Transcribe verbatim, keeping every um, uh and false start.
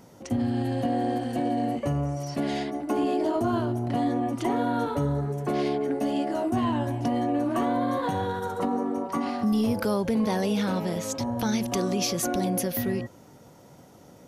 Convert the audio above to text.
New Goulburn Valley Harvest. Five delicious blends of fruit,